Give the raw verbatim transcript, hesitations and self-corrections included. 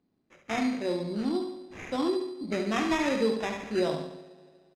entre uns són de mala educació.